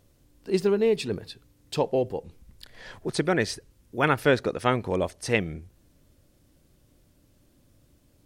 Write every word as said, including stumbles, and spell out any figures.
Is there an age limit, top or bottom? Well, to be honest, when I first got the phone call off Tim,